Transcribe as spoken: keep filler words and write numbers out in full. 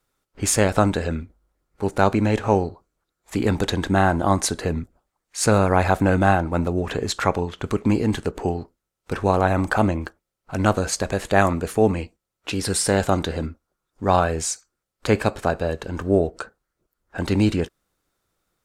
He saith unto him, Wilt thou be made whole? The impotent man answered him, Sir, I have no man when the water is troubled to put me into the pool, but while I am coming, another steppeth down before me. Jesus saith unto him, Rise, take up thy bed, and walk. And immediately